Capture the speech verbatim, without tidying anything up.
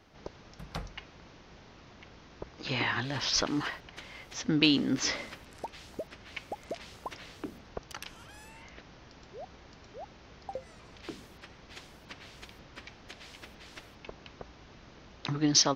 Yeah, I left some some beans. We're gonna sell